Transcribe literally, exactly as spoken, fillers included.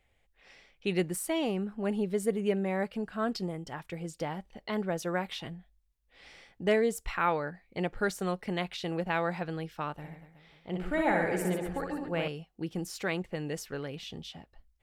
He did the same when he visited the American continent after his death and resurrection. There is power in a personal connection with our Heavenly Father, and prayer is an important way we can strengthen this relationship.